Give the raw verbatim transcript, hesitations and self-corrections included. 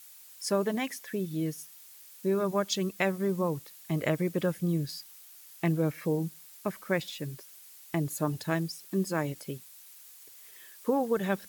So the next three years, we were watching every vote and every bit of news, and were full of questions and sometimes anxiety. Who would have